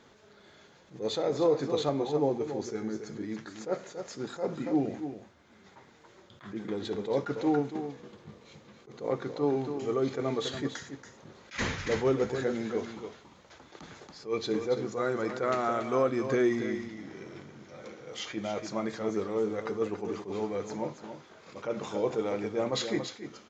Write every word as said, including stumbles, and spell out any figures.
הדרשה הזאת היא דרשה מאוד מאוד מפורסמת, והיא קצת צריכה ביאור. בגלל שבתורה כתוב, בתורה כתוב, ולא ייתן המשחית לבוא אל בתיכם לנגוף. זאת אומרת שיציאת מצרים הייתה לא על ידי השכינה עצמה, נקרא לזה, לא על ידי הקדוש ברוך הוא בכבודו ובעצמו, מכת בכורות, אלא על ידי המשחית.